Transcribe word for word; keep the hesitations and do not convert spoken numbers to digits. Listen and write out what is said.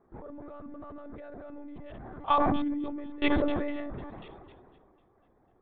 कोई मकान बनाना गैर कानूनी है, आप वीडियो में देख सकते हैं।